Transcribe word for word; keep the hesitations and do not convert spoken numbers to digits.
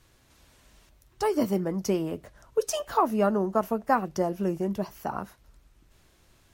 Doedd e ddim yn deg. Wyt ti'n cofio nhw'n gorfod gadael flwyddyn diwethaf?